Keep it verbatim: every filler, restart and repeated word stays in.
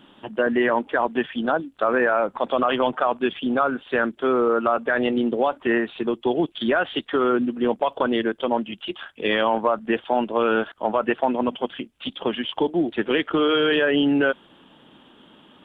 d'aller en quart de finale. Vous savez, quand on arrive en quart de finale, c'est un peu la dernière ligne droite et c'est l'autoroute qu'il y a. C'est que n'oublions pas qu'on est le tenant du titre et on va défendre, on va défendre notre titre jusqu'au bout. C'est vrai qu'il y a une